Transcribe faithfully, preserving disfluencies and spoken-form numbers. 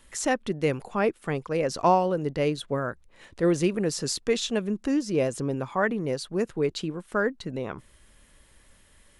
accepted them, quite frankly, as all in the day's work. There was even a suspicion of enthusiasm in the heartiness with which he referred to them.